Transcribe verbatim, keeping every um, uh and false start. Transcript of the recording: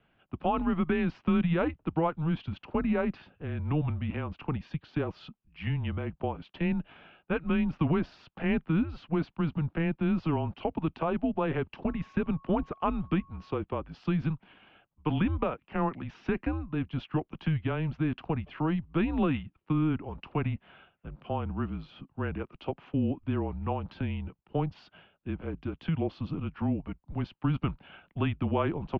The Pine River Bears thirty-eight, the Brighton Roosters twenty-eight, and Normanby Hounds twenty-six, Souths Junior Magpies ten. That means the West Panthers, West Brisbane Panthers, are on top of the table. They have twenty-seven points, unbeaten so far this season. Bulimba currently second. They've just dropped the two games there, twenty-three. Beenleigh third on twenty. And Pine Rivers round out the top four. They're on nineteen points. They've had uh, two losses and a draw, but West Brisbane lead the way on top.